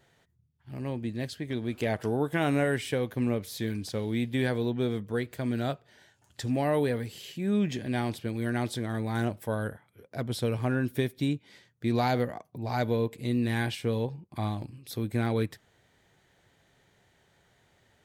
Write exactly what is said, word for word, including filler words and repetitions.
I don't know, it'll be next week or the week after. We're working on another show coming up soon, so we do have a little bit of a break coming up. Tomorrow we have a huge announcement. We are announcing our lineup for our episode one hundred fifty. Be live at Live Oak in Nashville, um, so we cannot wait to